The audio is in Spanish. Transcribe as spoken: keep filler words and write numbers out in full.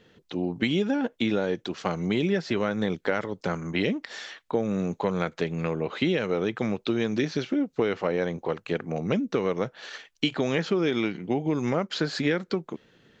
Tu vida y la de tu familia, si va en el carro también, con, con la tecnología, ¿verdad? Y como tú bien dices, pues, puede fallar en cualquier momento, ¿verdad? Y con eso del Google Maps, es cierto,